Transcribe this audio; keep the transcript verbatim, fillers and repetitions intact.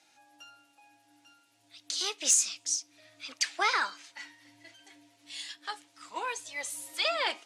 I can't be six. I'm twelve. Of course you're six.